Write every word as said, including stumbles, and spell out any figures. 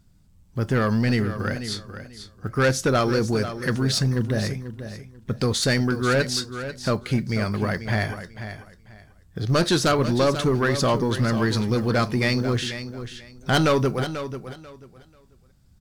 But there are many regrets. Regrets that I live with every single day. But those same regrets help keep me on the right path. As much as I would love to erase all those memories and live without the anguish, I know that when